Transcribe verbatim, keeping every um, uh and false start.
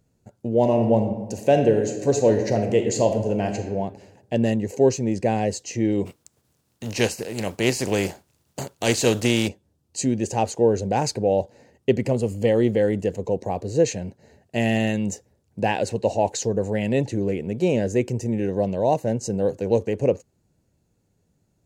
one-on-one defenders, first of all, you're trying to get yourself into the matchup you want, and then you're forcing these guys to just, you know, basically I S O D to the top scorers in basketball. It becomes a very, very difficult proposition. And that is what the Hawks sort of ran into late in the game as they continued to run their offense. And they look, they put up